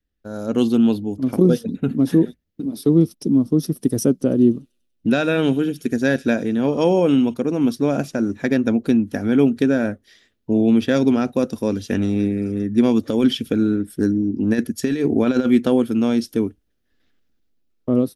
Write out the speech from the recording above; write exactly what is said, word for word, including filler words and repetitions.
آه، رز المظبوط ما فيهوش حرفيا. ما فيه ما فيه افت- ما فيهوش افتكاسات تقريبا. لا لا ما فيهوش افتكاسات، لا يعني هو هو المكرونه المسلوقه اسهل حاجه انت ممكن تعملهم كده، ومش هياخدوا معاك وقت خالص يعني. دي ما بتطولش في ال... في ال... ان هي تتسلق، ولا ده بيطول في ان هو يستوي. خلاص